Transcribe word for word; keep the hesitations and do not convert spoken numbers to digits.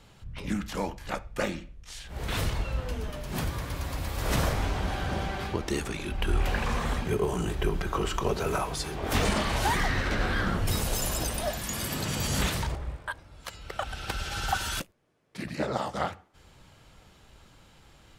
You took the bait. Whatever you do, you only do because God allows it. Did he allow that?